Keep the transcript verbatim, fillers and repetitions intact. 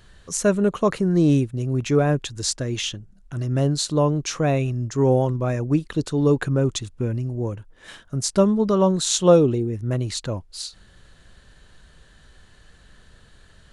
At seven o'clock in the evening we drew out of the station, an immense long train drawn by a weak little locomotive burning wood, and stumbled along slowly with many stops.